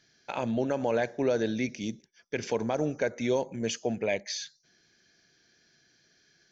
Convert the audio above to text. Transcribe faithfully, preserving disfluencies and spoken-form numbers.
amb una molècula del líquid per formar un catió més complex.